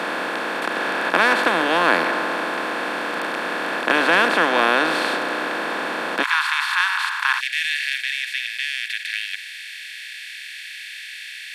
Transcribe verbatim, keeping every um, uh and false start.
And I asked him why. And his answer was, because he sensed that he didn't have anything new to tell me.